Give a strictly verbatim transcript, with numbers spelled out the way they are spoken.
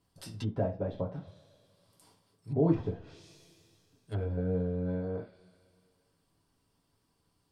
Die tijd bij Sparta? Mooiste? Uh,